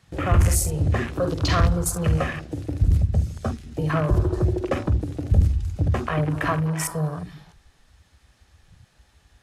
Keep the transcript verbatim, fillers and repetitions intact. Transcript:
Prophecy, for the time is near. Behold, I am coming soon.